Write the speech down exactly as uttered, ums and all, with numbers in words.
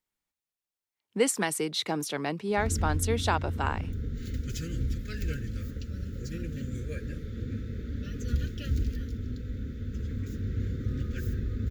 This message comes from N P R sponsor Shopify. 저는 엄청 빨리 달린다. 어디는 공부가 아니야?